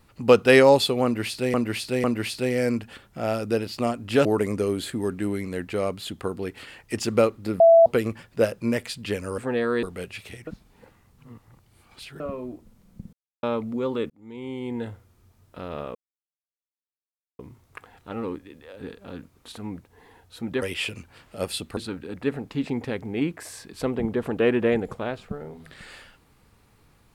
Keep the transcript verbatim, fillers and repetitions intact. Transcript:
but they also understand understand understand uh, that it's not just supporting those who are doing their jobs superbly. It's about developing that next generation of educators. So, uh, will it mean, uh, I don't know, uh, some some different of support, of different teaching techniques, something different day to day in the classroom?